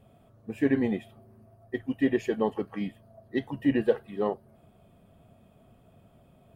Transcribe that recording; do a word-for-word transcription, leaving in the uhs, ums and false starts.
Monsieur le ministre, écoutez les chefs d'entreprise, écoutez les artisans.